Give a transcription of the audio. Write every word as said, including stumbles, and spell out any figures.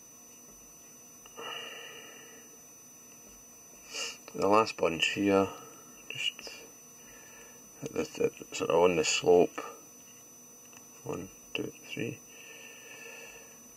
The last bunch here, just at the, at, sort of on the slope. One, two, three.